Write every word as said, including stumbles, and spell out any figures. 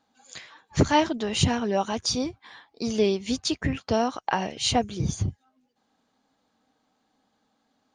Frère de Charles Ratier, il est viticulteur à Chablis.